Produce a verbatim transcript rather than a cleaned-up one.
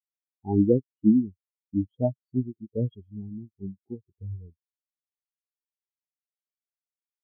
En yacht ski, une chartre sans équipage est généralement pour une courte période.